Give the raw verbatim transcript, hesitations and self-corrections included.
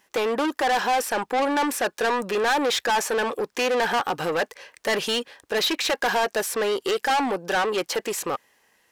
तेण्डुल्करः सम्पूर्णं सत्रं विना निष्कासनम् उत्तीर्णः अभवत् तर्हि प्रशिक्षकः तस्मै एकां मुद्रां यच्छति स्म।